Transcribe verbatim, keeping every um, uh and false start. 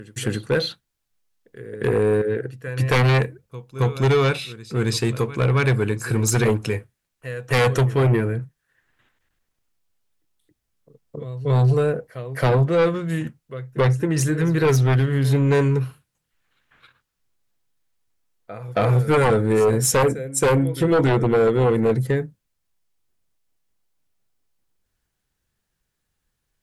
çocuklar. Ee, bir tane, bir tane topları, topları var. var. Öyle şey, Öyle şey toplar, toplar var ya böyle kırmızı renkli. He, top, He, top oynuyorlar. Vallahi kaldı, kaldı abi. Bir baktım, baktım izledim biraz, böyle bir hüzünlendim. Ah be Ah be abi. abi, Sen, sen sen sen kim kim oluyordun oluyordun abi abi oynarken? oynarken?